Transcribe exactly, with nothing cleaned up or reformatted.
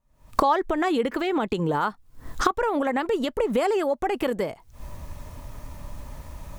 கால் பண்ணா எடுக்கவே மாட்டீங்களா? அப்புறம் உங்கள நம்பி எப்படி வேலைய ஒப்படைக்கிறது?